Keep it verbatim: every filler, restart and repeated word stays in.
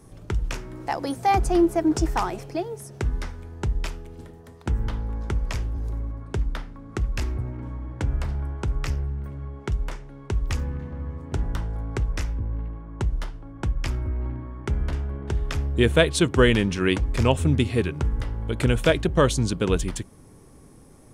That will be thirteen seventy-five, please. The effects of brain injury can often be hidden, but can affect a person's ability to